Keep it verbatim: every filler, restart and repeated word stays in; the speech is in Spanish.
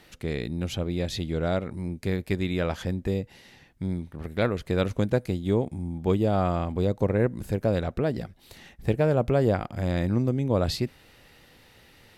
que no sabía si llorar, qué, qué diría la gente. Porque claro, es que daros cuenta que yo voy a, voy a correr cerca de la playa. Cerca de la playa, eh, en un domingo a las siete.